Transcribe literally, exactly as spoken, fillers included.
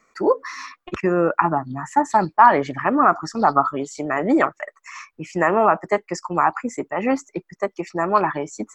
tout, et que ah bah moi ça, ça me parle et j'ai vraiment l'impression d'avoir réussi ma vie en fait. Et finalement, bah, peut-être que ce qu'on m'a appris, c'est pas juste, et peut-être que finalement la réussite,